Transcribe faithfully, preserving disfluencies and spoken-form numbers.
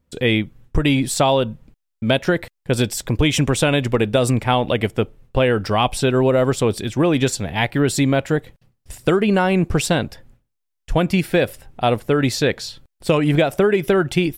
a pretty solid metric because it's completion percentage, but it doesn't count like if the player drops it or whatever. So it's it's really just an accuracy metric. thirty-nine percent, twenty-fifth out of thirty-six. So you've got thirty-third te-